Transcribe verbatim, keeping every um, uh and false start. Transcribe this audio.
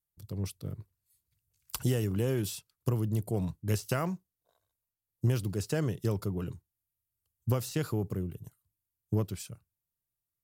потому что я являюсь проводником гостям, между гостями и алкоголем. Во всех его проявлениях. Вот и все.